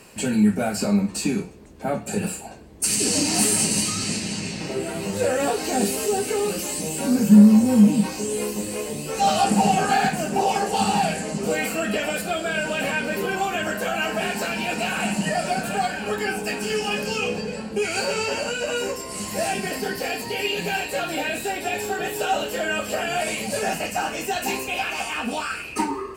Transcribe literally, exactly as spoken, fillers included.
Turning your backs on them too. How pitiful. They're outcast psychos. God, poor ex, poor wife! Please forgive us. No matter what happens, we won't ever turn our backs on you guys. Yeah, that's right. We're gonna stick to you like glue. Hey, Mister Chesky, you gotta tell me how to save X from its solitude, okay? Mister Tony, so teach me how to have one.